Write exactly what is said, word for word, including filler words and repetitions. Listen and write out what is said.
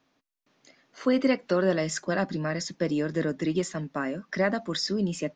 Fue director de la Escuela Primaria Superior de Rodríguez Sampaio, creada por su iniciativa.